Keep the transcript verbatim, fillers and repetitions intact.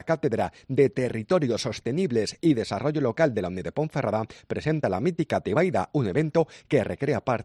Cátedra de Territorios Sostenibles y Desarrollo Local de la Uni de Ponferrada presenta la mítica Tebaida, un evento que recrea parte